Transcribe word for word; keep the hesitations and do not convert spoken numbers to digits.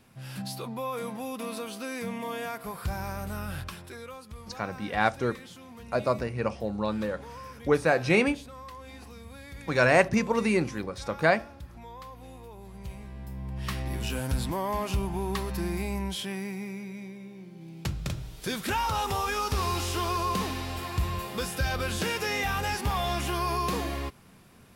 З тобою буду завжди, моя кохана. It's gotta be after. I thought they hit a home run there. With that, Jamie, we gotta add people to the injury list, okay? Ти вкрала мою душу, без тебе жити я не зможу.